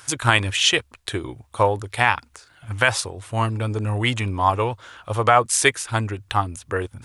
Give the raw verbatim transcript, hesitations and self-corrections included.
It's a kind of ship, too, called the Cat, a vessel formed on the Norwegian model of about six hundred tons burden.